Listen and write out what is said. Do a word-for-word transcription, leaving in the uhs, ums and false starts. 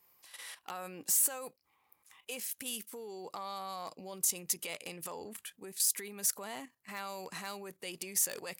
Um, so if people are wanting to get involved with Streamer Square, how how would they do so? Where